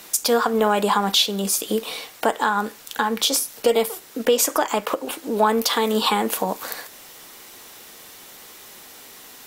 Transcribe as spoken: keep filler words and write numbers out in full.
Still have no idea how much she needs to eat, but um, I'm just gonna, basically I put one tiny handful